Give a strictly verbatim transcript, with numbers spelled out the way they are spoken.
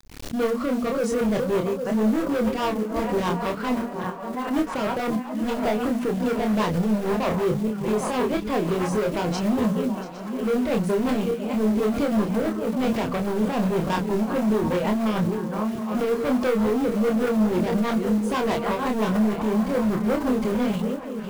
Nếu không có cơ duyên đặc biệt và nguồn nước lên cao thật là khó khăn. Nước vào tâm, những cái cung phụng kia căn bản như núi bảo biển, phía sau hết thảy đều dựa vào chính mình. Đến cảnh giới này, muốn tiến thêm một bước, ngay cả có núi vàng biển bạc cũng không đủ để ăn mòn. Nếu không tôi nỗ lực luôn luôn mười vạn năm, sao lại khó khăn lắm mới tiến thêm một bước như thế này?